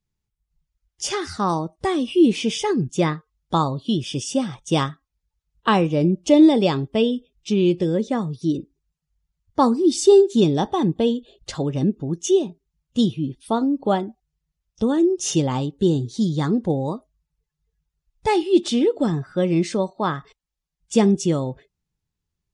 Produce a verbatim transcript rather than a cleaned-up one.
恰好黛玉是上家，宝玉是下家，二人斟了两杯，只得要饮。宝玉先饮了半杯，瞅人不见，递与方官，端起来便一扬脖。黛玉只管和人说话，将酒